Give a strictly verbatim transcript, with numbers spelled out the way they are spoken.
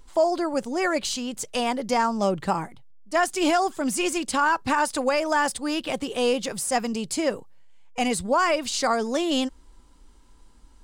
folder with lyric sheets, and a download card. Dusty Hill from Z Z Top passed away last week at the age of seventy-two, and his wife, Charlene,